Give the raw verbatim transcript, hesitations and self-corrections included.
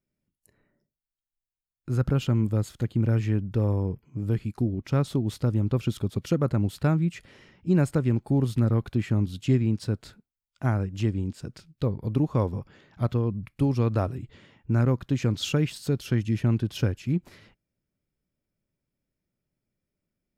Zapraszam Was w takim razie do wehikułu czasu, ustawiam to wszystko, co trzeba tam ustawić i nastawiam kurs na rok tysiąc dziewięćset, a dziewięćset to odruchowo, a to dużo dalej, na rok tysiąc sześćset sześćdziesiąty trzeci.